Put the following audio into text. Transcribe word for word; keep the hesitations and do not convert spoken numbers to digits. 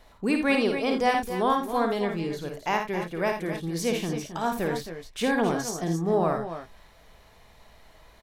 We bring you in-depth, long-form interviews with actors, directors, musicians, authors, journalists, and more.